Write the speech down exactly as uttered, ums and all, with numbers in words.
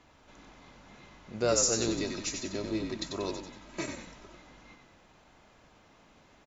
да салют я хочу тебя выебать в рот